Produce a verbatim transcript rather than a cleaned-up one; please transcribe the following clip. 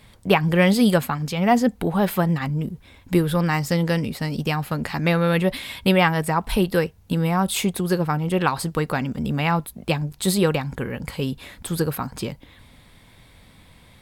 两个人是一个房间，但是不会分男女，比如说男生跟女生一定要分开，没有没有，就你们两个只要配对，你们要去住这个房间，就老师不会管你们，你们要两就是有两个人可以住这个房间。